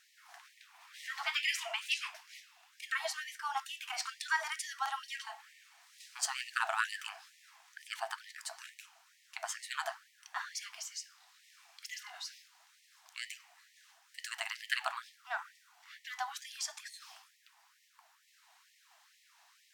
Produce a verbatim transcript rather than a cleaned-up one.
¿Tú qué te crees, imbécil? Que no hayas una vez con una tía y te crees con todo el derecho de poder humillarla. No sabía que me la probaba a ti. Hacía falta poner cachonda. ¿Qué pasa, que soy nota? Ah, o sea, ¿qué es eso? Estás celoso. ¿Y a ti? ¿Tú qué te crees, Natalie Portman? No, pero te gusta y eso te jode.